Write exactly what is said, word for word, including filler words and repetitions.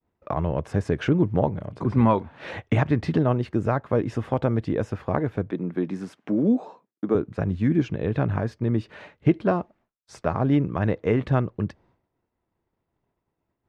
Arno Orzesek. Schönen guten Morgen, Herr Orzesek. Guten Morgen. Ich habe den Titel noch nicht gesagt, weil ich sofort damit die erste Frage verbinden will. Dieses Buch über seine jüdischen Eltern heißt nämlich Hitler, Stalin, meine Eltern und